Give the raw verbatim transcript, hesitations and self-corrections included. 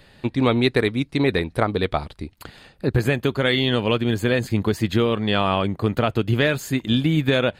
continua a mietere vittime da entrambe le parti. Il presidente ucraino Volodymyr Zelensky in questi giorni ha incontrato diversi leader